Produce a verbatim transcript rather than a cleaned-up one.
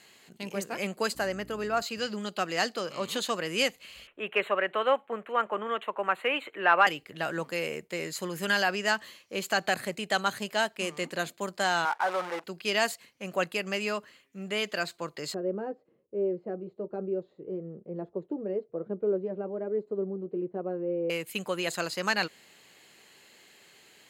¿Encuesta? encuesta de Metro Bilbao ha sido de un notable alto, ocho sobre diez, y que sobre todo puntúan con un ocho coma seis la Baric, lo que te soluciona la vida, esta tarjetita mágica que te transporta a donde tú quieras en cualquier medio de transportes. Además, Eh, se han visto cambios en, en las costumbres. Por ejemplo, los días laborables todo el mundo utilizaba de cinco días a la semana.